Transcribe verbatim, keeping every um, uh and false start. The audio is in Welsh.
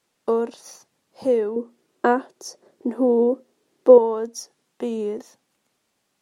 wrth, hyw, at, nhw, bod, bydd